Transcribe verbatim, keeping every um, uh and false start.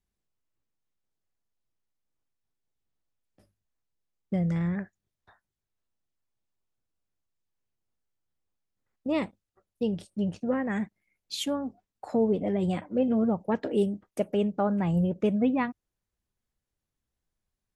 เดี๋ยวนะเนี่ยหญิงหญิงคิดว่านะช่วงโควิดอะไรเงี้ยไม่รู้หรอกว่าตัวเองจะเป็นตอนไหนหรือเป็นหรือยัง